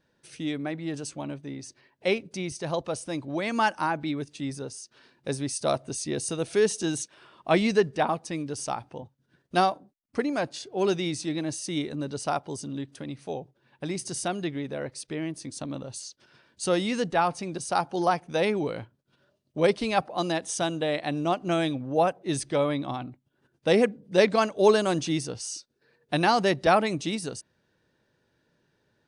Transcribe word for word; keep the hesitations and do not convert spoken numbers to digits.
few, maybe you're just one of these, eight D's to help us think, where might I be with Jesus as we start this year? So the first is, are you the doubting disciple? Now, pretty much all of these you're going to see in the disciples in Luke twenty-four. At least to some degree, they're experiencing some of this. So are you the doubting disciple like they were? Waking up on that Sunday and not knowing what is going on. They had they'd gone all in on Jesus. And now they're doubting Jesus.